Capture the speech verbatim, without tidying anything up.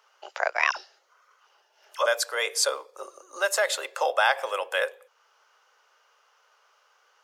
program. Well, that's great. So let's actually pull back a little bit.